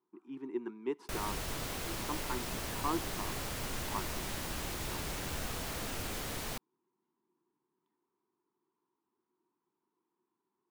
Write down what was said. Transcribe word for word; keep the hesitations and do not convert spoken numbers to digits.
even in the midst of, and sometimes because of, hardship.